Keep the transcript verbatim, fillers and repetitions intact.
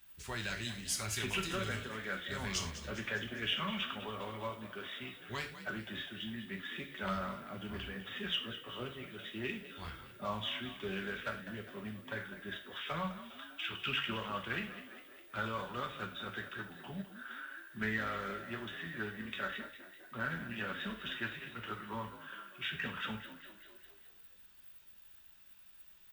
Une fois il arrive, il sera assermenté. C'est toute l'interrogation avec la Libre-Échange qu'on va avoir négocié ouais. avec les États-Unis et le Mexique en, en deux mille vingt-six, on va renégocier. Ouais. Ensuite, le F M I a promis une taxe de dix pour cent sur tout ce qui va rentrer. Alors là, ça nous affecterait beaucoup. Mais euh, il y a aussi euh, l'immigration. Hein, l'immigration, parce qu'il y a des qui mettent le devant tous ceux qui sont